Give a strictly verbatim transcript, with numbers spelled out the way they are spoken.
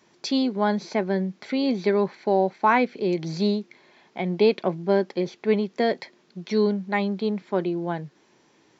T one seven three Zero four five eight Z and Date of birth IS twenty Third June nineteen forty one